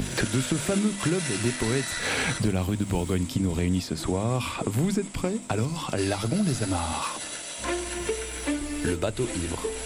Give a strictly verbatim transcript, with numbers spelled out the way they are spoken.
de ce fameux club des poètes de la rue de Bourgogne qui nous réunit ce soir. Vous êtes prêts? Alors, largons les amarres. Le bateau ivre.